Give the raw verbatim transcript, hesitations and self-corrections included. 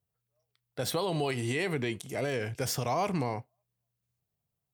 Dat is wel een mooi gegeven, denk ik. Allee, dat is raar, maar...